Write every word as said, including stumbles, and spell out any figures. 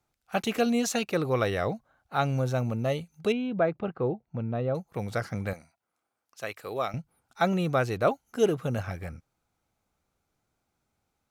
आथिखालनि साइकेल गलायाव आं मोजां मोन्नाय बै बाइकफोरखौ मोन्नायाव रंजाखांदों, जायखौ आं आंनि बाजेटआव गोरोबहोनो हागोन।